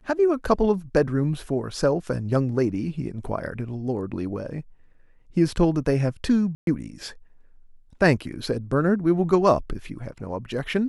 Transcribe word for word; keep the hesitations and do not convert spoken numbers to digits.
"Have you a couple of bedrooms for self and young lady?" he inquired in a lordly way. "He is told that they have two beauties." "Thank you," said Bernard. "We will go up, if you have no objection."